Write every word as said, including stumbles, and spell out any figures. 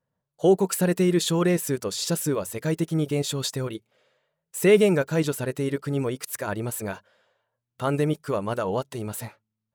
報告されている症例数と死者数は世界的に減少しており、制限が解除されている国もいくつかありますが、パンデミックはまだ終わっていません。